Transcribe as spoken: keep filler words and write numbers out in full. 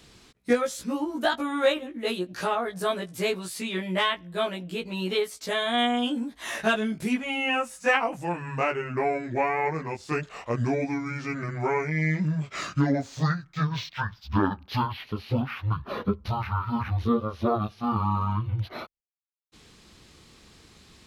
You're a smooth operator, lay your cards on the table, so you're not gonna get me this time. I've been peeping your style for a mighty long while, and I think I know the reason in rhyme. You're a freak in the streets, got a taste for fresh meat, appreciation for the finer things.